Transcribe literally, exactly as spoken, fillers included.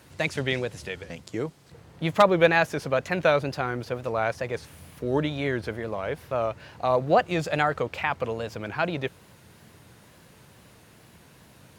Thanks for being with us, David. Thank you. You've probably been asked this about ten thousand times over the last, I guess, forty years of your life. Uh, uh, what is anarcho-capitalism, and how do you